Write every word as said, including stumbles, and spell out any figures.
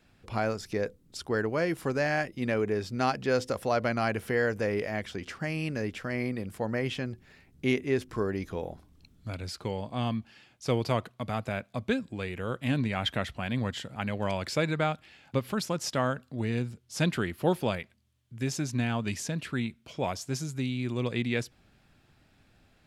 Pilots get squared away for that. You know, it is not just a fly-by-night affair. They actually train. They train in formation. It is pretty cool. That is cool. Um, so we'll talk about that a bit later and the Oshkosh planning, which I know we're all excited about. But first, let's start with Sentry ForeFlight. This is now the Sentry Plus. This is the little A D S